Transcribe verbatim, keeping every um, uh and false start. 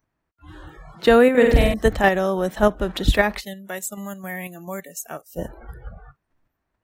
Joey retained the title with help of distraction by someone wearing a Mortis outfit.